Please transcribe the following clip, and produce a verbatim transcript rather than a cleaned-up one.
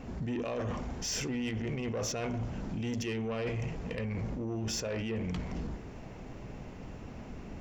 B R Srinivasan, Lee J Y, and Wu Sai Yen.